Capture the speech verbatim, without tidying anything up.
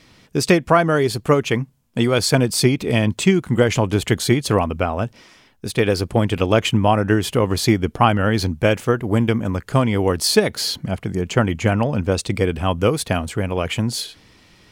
The state primary is approaching. A U S Senate seat and two congressional district seats are on the ballot. The state has appointed election monitors to oversee the primaries in Bedford, Windham, and Laconia Ward six after the Attorney General investigated how those towns ran elections.